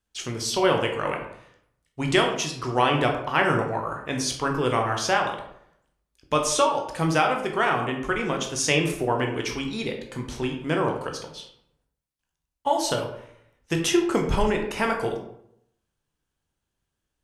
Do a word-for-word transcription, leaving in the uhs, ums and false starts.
It's from the soil they grow in. We don't just grind up iron ore and sprinkle it on our salad. But salt comes out of the ground in pretty much the same form in which we eat it, complete mineral crystals. Also, the two-component chemical